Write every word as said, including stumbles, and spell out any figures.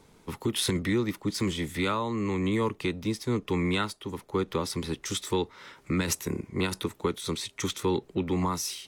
в които съм бил и в които съм живял, но Ню Йорк е единственото място, в което аз съм се чувствал местен. Място, в което съм се чувствал у дома си.